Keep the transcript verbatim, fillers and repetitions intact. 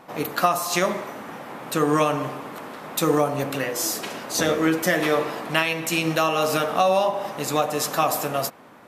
it costs you to run to run your place. So it will tell you nineteen dollars an hour is what it's costing us.